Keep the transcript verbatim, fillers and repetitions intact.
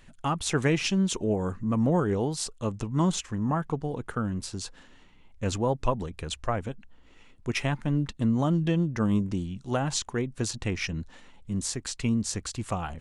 observations or memorials of the most remarkable occurrences, as well public as private, which happened in London during the last great visitation in sixteen sixty-five.